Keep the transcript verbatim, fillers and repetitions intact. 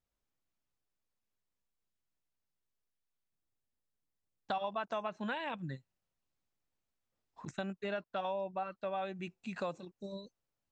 तौबा तौबा सुना है आपने? हुसन तेरा तौबा तौबा, विक्की कौशल को।